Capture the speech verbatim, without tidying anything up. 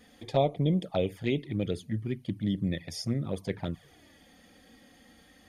Mittag nimmt Alfred immer das übrig gebliebene Essen aus der Kantine.